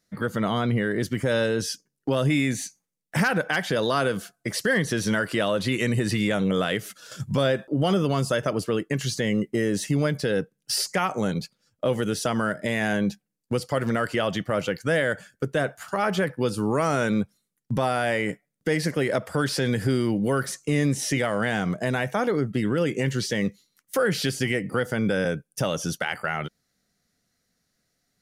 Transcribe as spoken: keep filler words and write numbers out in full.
Griffin on here is because, well, he's had actually a lot of experiences in archaeology in his young life. But one of the ones that I thought was really interesting is he went to Scotland over the summer and was part of an archaeology project there. But that project was run by basically a person who works in C R M. And I thought it would be really interesting first just to get Griffin to tell us his background.